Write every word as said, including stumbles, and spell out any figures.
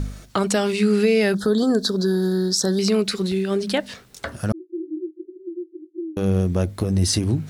interviewer Pauline autour de sa vision autour du handicap. Alors, euh, bah, connaissez-vous ?